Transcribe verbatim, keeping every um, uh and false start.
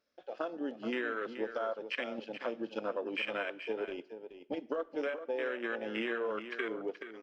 one hundred years without a change in hydrogen evolution activity. We broke through that barrier in a year or two with